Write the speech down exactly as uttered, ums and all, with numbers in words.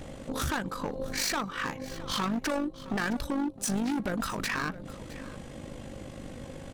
汉口、上海、杭州、南通及日本考察。